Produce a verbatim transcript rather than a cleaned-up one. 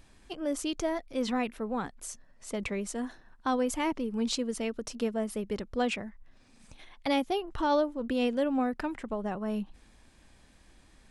Lisita is right for once, said Teresa, always happy when she was able to give us a bit of pleasure. And I think Paula will be a little more comfortable that way.